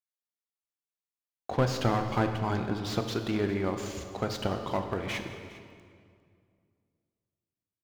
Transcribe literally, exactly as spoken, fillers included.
Questar Pipeline is a subsidiary of Questar Corporation.